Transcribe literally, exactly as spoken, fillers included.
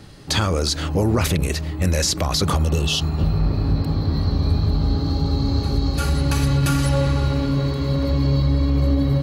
towers or roughing it in their sparse accommodation.